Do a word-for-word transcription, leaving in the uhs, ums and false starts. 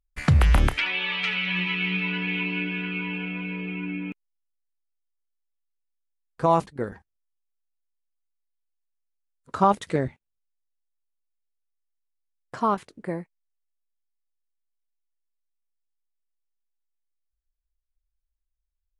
Koftger. Koftger. Koftger.